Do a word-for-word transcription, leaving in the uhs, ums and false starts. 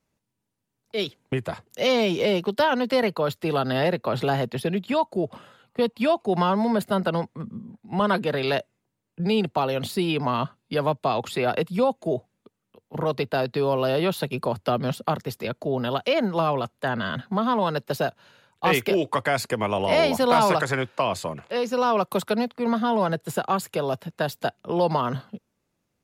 Ei. Mitä? Ei, ei, kun tämä on nyt erikoistilanne ja erikoislähetys. Ja nyt joku, kyllä joku, mä oon mun mielestä antanut managerille niin paljon siimaa ja vapauksia, että joku roti täytyy olla ja jossakin kohtaa myös artistia kuunnella. En laula tänään. Mä haluan, että sä... Aske... Ei kuukka käskemällä laula. Ei se laula. Tässäkö se nyt taas on? Ei se laula, koska nyt kyllä mä haluan, että sä askellat tästä lomaan